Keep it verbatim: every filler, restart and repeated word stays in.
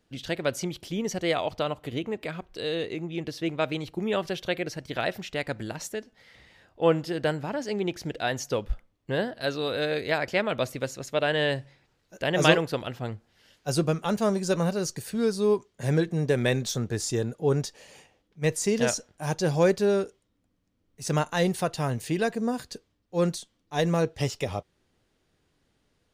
Die Strecke war ziemlich clean, es hatte ja auch da noch geregnet gehabt äh, irgendwie und deswegen war wenig Gummi auf der Strecke, das hat die Reifen stärker belastet und äh, dann war das irgendwie nichts mit Einstop, ne? Also, äh, ja, erklär mal, Basti, was, was war deine, deine also, Meinung zum Anfang? Also beim Anfang, wie gesagt, man hatte das Gefühl so, Hamilton, der Mensch ein bisschen und Mercedes ja. hatte heute, ich sag mal, einen fatalen Fehler gemacht und einmal Pech gehabt.